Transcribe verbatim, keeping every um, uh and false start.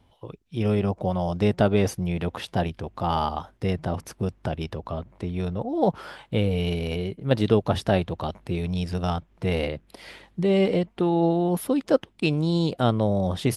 いろいろこのデータベース入力したりとか、データを作ったりとかっていうのを、えーまあ、自動化したいとかっていうニーズがあって、で、えっと、そういった時に、あの、シス